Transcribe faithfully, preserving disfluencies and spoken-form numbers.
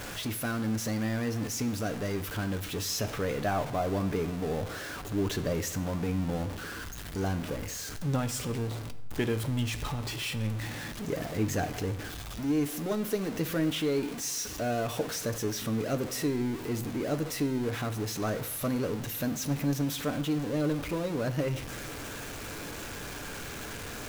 actually found in the same areas, and it seems like they've kind of just separated out by one being more water-based and one being more land-based. Nice little bit of niche partitioning. Yeah, exactly. The one thing that differentiates uh, Hochstetter's from the other two is that the other two have this like funny little defense mechanism strategy that they'll employ, where they